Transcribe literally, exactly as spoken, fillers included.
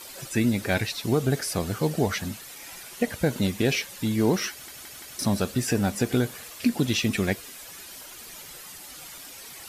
tradycyjnie garść weblexowych ogłoszeń. Jak pewnie wiesz, już są zapisy na cykl kilkudziesięciu lekcji